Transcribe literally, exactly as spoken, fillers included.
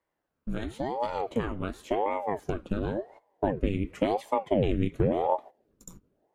This email to Mister Overflow would be transferred to Navy Command.